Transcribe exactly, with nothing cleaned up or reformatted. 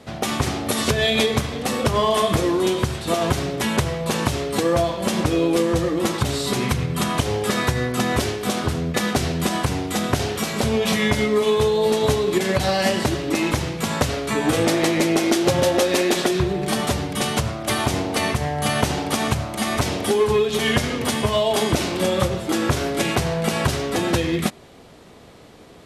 Singing on the rooftop for all the world to see. Would you roll your eyes at me the way you always do? Or would you fall in love with me and make